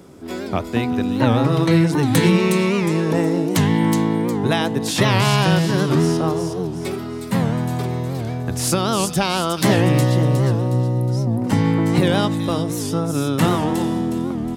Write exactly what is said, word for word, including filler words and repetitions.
I think that love is the healing light that shines in a soul, and sometimes angels help us along.